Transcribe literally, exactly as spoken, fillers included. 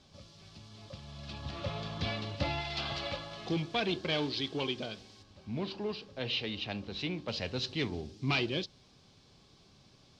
Compari preus i qualitat. Musclos a seixanta-cinc pessetes quilo. Maires